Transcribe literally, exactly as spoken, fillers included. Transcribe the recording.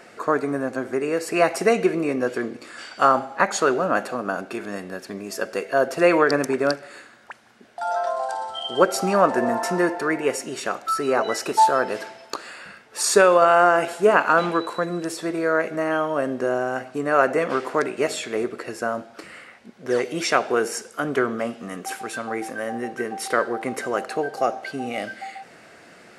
Recording another video. So yeah, today giving you another, um, actually what am I talking about giving another news update? Uh, today we're going to be doing what's new on the Nintendo three D S eShop. So yeah, let's get started. So uh, yeah, I'm recording this video right now, and uh, you know, I didn't record it yesterday because um, the eShop was under maintenance for some reason, and it didn't start working until like twelve o'clock p m